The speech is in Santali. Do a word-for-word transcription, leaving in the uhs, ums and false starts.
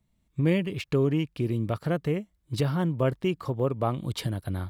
ᱢᱮᱰᱥᱴᱳᱨᱤ ᱠᱤᱨᱤᱧ ᱵᱟᱠᱷᱨᱟᱛᱮ ᱡᱟᱦᱟᱸᱱ ᱵᱟᱹᱲᱛᱤ ᱠᱷᱚᱵᱚᱨ ᱵᱟᱝ ᱩᱪᱷᱟᱹᱱ ᱟᱠᱟᱱᱟ ᱾